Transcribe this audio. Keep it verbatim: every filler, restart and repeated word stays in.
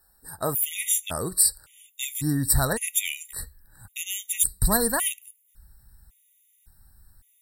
of notes, you tell it, play that.